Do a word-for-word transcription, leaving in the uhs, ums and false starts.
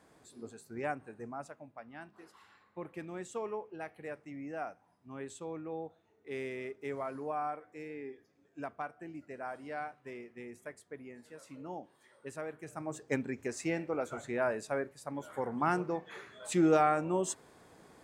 los estudiantes, de más acompañantes, porque no es solo la creatividad, no es solo eh, evaluar eh, la parte literaria de, de esta experiencia, sino es saber que estamos enriqueciendo la sociedad, es saber que estamos formando ciudadanos